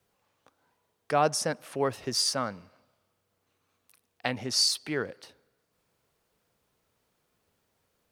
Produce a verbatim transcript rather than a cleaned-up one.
God sent forth his Son and his Spirit